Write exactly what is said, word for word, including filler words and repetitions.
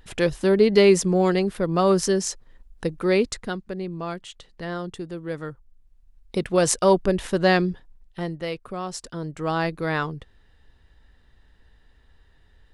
After thirty days' mourning for Moses, the great company marched down to the river. It was opened for them, and they crossed on dry ground.